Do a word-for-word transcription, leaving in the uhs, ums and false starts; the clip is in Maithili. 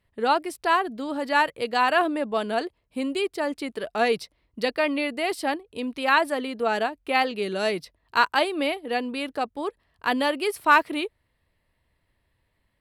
रॉकस्टार दू हजार एगारह मे बनल हिन्दी चलचित्र अछि जकर निर्देशन इम्तियाज अली द्वारा कयल गेल अछि आ एहिमे रणबीर कपूर आ नरगिस फाखरी